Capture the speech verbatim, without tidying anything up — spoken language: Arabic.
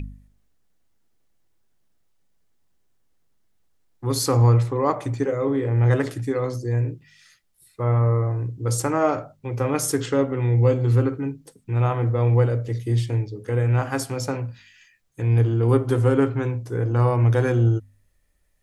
بص، هو الفروع كتيرة قوي، يعني مجالات كتيرة قصدي يعني. ف بس انا متمسك شويه بالموبايل ديفلوبمنت، ان انا اعمل بقى موبايل ابلكيشنز وكده، لان انا حاسس مثلا ان الويب ديفلوبمنت اللي هو مجال